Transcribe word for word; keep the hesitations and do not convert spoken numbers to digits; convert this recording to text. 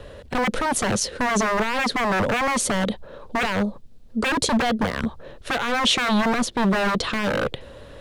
And the princess, who was a wise woman, only said, "Well, go to bed now, for I am sure you must be very tired."